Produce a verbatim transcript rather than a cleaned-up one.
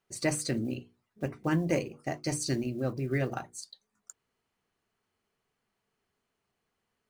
It's destiny, but one day that destiny will be realized.